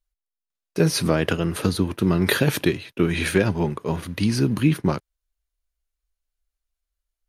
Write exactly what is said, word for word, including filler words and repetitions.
Des Weiteren versuchte man kräftig durch Werbung auf diese Briefmarken